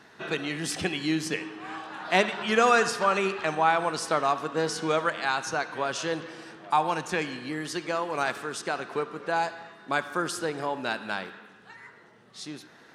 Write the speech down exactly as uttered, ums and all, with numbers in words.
and you're just gonna use it. And you know what's funny and why I want to start off with this? Whoever asked that question, I want to tell you, years ago when I first got equipped with that, my first thing home that night, she was